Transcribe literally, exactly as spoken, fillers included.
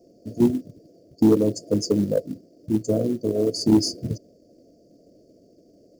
Greek Theological Seminary. He joined the Overseas Missions